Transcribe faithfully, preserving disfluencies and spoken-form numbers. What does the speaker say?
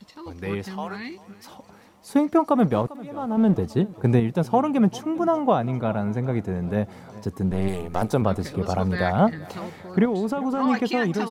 어, 내일 서른 수행평가면 몇 개만 하면 되지? 근데 일단 서른 개면 충분한 거 아닌가라는 생각이 드는데 어쨌든 내일 만점 받으시길 바랍니다. 그리고 오사구사님께서 이런